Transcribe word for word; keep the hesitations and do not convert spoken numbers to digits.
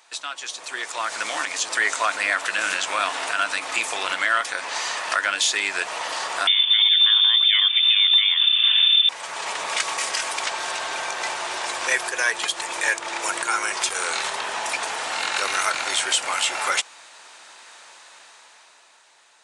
It's not just at three o'clock in the morning, it's at three o'clock in the afternoon as well. And I think people in America are going to see that uh, Dave, could I just add one comment to Governor Huckabee's response to your question?